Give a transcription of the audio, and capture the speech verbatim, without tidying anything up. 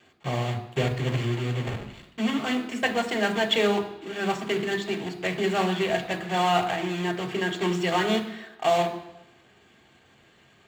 A tie aktivity ľudí. Mm, ty sa tak vlastne naznačil, že vlastne ten finančný úspech nezáleží až tak veľa ani na tom finančnom vzdelaní.